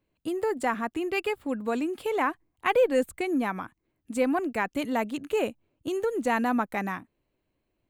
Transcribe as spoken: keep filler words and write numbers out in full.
ᱤᱧ ᱫᱚ ᱡᱟᱦᱟᱸᱛᱤᱱ ᱨᱮᱜᱮ ᱯᱷᱩᱴᱵᱚᱞᱤᱧ ᱠᱷᱮᱞᱟ ᱟᱹᱰᱤ ᱨᱟᱹᱥᱠᱟᱹᱧ ᱧᱟᱢᱟ ᱾ ᱡᱮᱢᱚᱱ ᱜᱟᱛᱮᱜ ᱞᱟᱹᱜᱤᱫ ᱜᱮ ᱤᱧ ᱫᱩᱧ ᱡᱟᱱᱟᱢ ᱟᱠᱟᱱᱟ ᱾